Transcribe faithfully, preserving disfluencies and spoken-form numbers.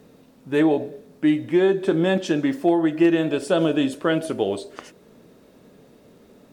They will be good to mention before we get into some of these principles.